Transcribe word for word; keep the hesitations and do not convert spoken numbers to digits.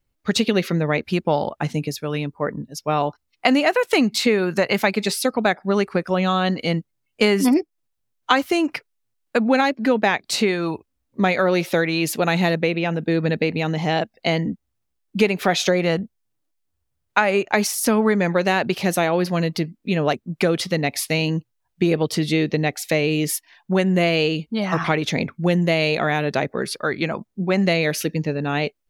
particularly from the right people, I think is really important as well. And the other thing too, that if I could just circle back really quickly on, and is mm-hmm. I think when I go back to my early thirties, when I had a baby on the boob and a baby on the hip and getting frustrated, I I so remember that because I always wanted to, you know, like go to the next thing, be able to do the next phase when they yeah. are potty trained, when they are out of diapers, or, you know, when they are sleeping through the night.